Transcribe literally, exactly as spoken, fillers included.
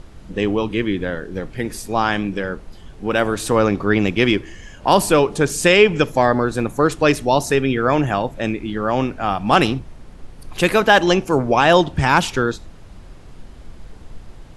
they will give you their, their pink slime, their whatever Soylent Green they give you. Also, to save the farmers in the first place while saving your own health and your own uh, money, check out that link for Wild Pastures.